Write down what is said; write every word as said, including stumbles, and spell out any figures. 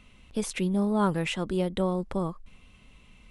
History no longer shall be a dull book.